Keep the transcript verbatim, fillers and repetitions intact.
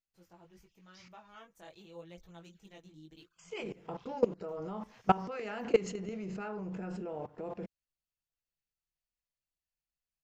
sono stata due settimane in vacanza e ho letto una ventina di libri. Sì, appunto, no? Ma poi anche se devi fare un trasloco,